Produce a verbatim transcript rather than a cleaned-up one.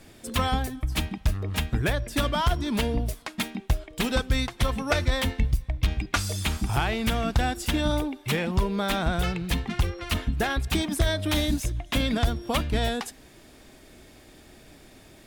It's bright. Let your body move to the beat of reggae. I know that you're a woman that keeps her dreams in her pocket.